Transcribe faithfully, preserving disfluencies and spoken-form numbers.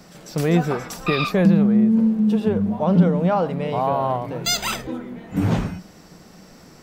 什么意思？点雀是什么意思？就是王者荣耀里面一个、哦、对。